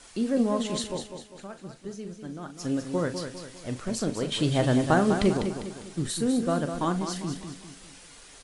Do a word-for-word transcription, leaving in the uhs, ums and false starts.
Even while she spoke, Trot was busy with the knots in the cords, and presently she had unbound Piggle, who soon got upon his feet.